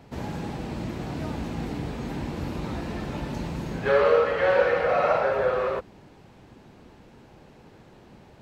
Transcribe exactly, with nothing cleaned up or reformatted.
Jalur tiga dari